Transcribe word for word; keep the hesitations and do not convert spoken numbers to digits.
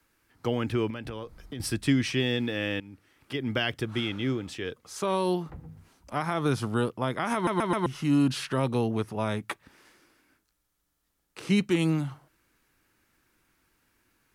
going to a mental institution and getting back to being you and shit? So I have this real, like, I have, I have a huge struggle with, like, keeping